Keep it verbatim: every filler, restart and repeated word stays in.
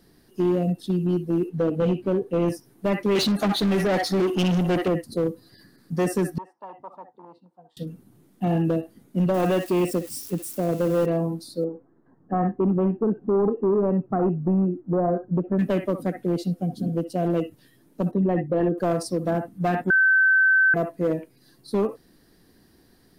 A and three B, the, the vehicle is, the activation function is actually inhibited. So this is this type of activation function, and uh, in the other case it's it's the other way around. So and in vehicle four A and five B, there are different type of activation functions which are like something like bell curve. So that that will up here. So